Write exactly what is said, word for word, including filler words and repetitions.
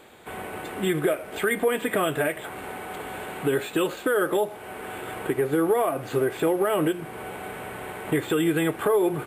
You've got three points of contact. They're still spherical because they're rods, so they're still rounded. You're still using a probe